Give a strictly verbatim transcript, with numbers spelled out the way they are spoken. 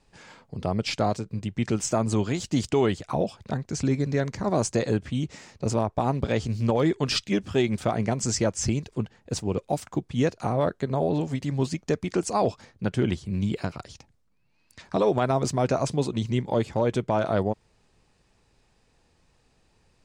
Und damit starteten die Beatles dann so richtig durch, auch dank des legendären Covers der L P. Das war bahnbrechend neu und stilprägend für ein ganzes Jahrzehnt und es wurde oft kopiert, aber genauso wie die Musik der Beatles auch, natürlich nie erreicht. Hallo, mein Name ist Malte Asmus und ich nehme euch heute bei I Want